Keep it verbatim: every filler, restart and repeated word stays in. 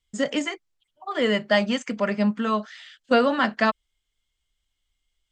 Ese ese tipo de detalles que, por ejemplo, Juego Macabro